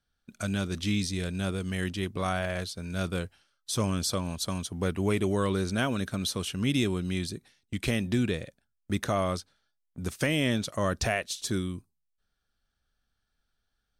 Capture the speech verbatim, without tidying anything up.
another Jeezy, another Mary J. Blige, another so and so and so and so. But the way the world is now, when it comes to social media with music, you can't do that because the fans are attached to